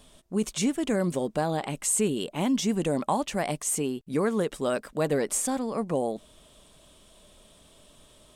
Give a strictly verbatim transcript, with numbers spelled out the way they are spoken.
With Juvederm Volbella X C and Juvederm Ultra X C, your lip look, whether it's subtle or bold,